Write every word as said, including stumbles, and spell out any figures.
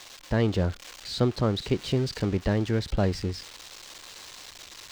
Danger. Sometimes kitchens can be dangerous places.